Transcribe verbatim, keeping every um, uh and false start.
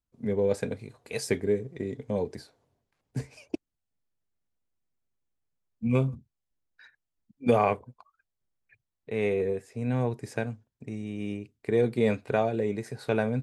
Mi papá se enojó y dijo, ¿qué se cree? Y no bautizo. No, no. Eh, sí, no bautizaron. Y creo que entraba a la iglesia solamente